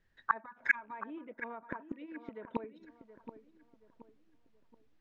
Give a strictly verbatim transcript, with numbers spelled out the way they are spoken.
Aí vai ficar, vai rir, depois vai ficar triste, depois.